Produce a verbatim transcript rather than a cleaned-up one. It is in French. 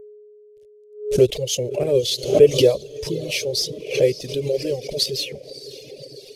Le tronçon Aoste-Bellegarde-Pouilly-Chancy a été demandé en concession.